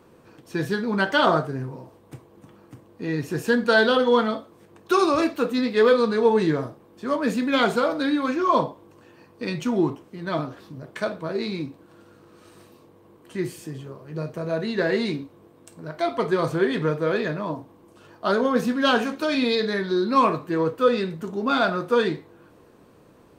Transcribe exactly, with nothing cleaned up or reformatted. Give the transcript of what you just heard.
Una cava tenés vos. Eh, sesenta de largo, bueno. Todo esto tiene que ver donde vos vivas. Si vos me decís, mirá, ¿sabés dónde vivo yo? En Chubut. Y no, la carpa ahí, qué sé yo, y la tararira ahí. La carpa te vas a vivir, pero todavía no. Ahora vos me decís, mirá, yo estoy en el norte, o estoy en Tucumán, o estoy...